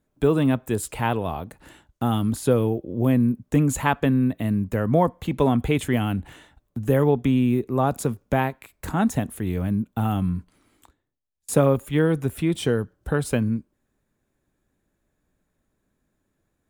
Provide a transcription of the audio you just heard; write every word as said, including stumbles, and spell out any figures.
building up this catalog. Um, so when things happen and there are more people on Patreon, there will be lots of back content for you. And um, so if you're the future person,